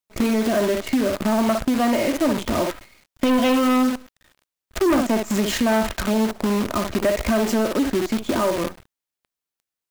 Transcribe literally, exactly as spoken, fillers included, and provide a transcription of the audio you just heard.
klingelte an der Tür. Warum machten seine Eltern nicht auf? Ring, ring. Thomas setzte sich schlaftrunken auf die Bettkante und rieb sich die Augen.